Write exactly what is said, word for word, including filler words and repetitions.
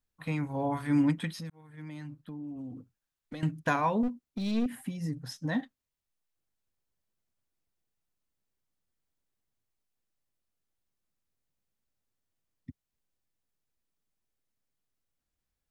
que envolve muito desenvolvimento mental e físico, né?